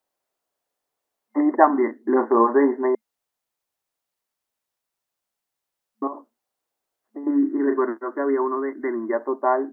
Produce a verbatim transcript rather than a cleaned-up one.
Y también los juegos de Disney. ¿No? Y, y recuerdo que había uno de, de Ninja Total